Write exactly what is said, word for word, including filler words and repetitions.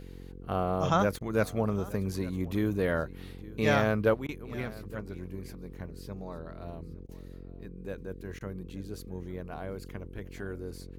Uh, uh-huh. That's that's one of the things that you do there. And uh, we we have some friends that are doing something kind of similar. Um, that that they're showing the Jesus movie, and I always kind of picture this